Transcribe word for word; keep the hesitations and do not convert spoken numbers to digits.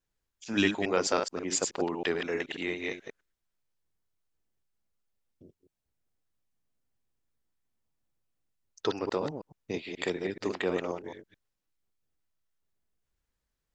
लिखूंगा साथ में भी सपोर्टिव लड़की है ये। तुम बताओ एक एक करके तुम क्या बनाओगे।